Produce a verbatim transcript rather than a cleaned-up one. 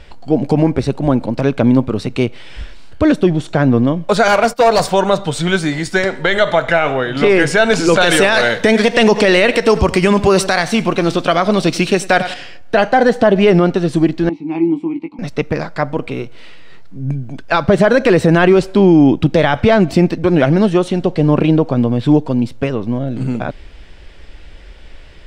cómo, cómo empecé como a encontrar el camino, pero sé que pues lo estoy buscando, ¿no? O sea, agarras todas las formas posibles y dijiste, venga para acá, güey. Sí, lo que sea necesario, lo que sea, tengo, que tengo que leer, que tengo, porque yo no puedo estar así, porque nuestro trabajo nos exige estar, tratar de estar bien, ¿no? Antes de subirte a un escenario y no subirte con este pedo acá, porque a pesar de que el escenario es tu, tu terapia, siente, bueno, al menos yo siento que no rindo cuando me subo con mis pedos, ¿no? El, uh-huh.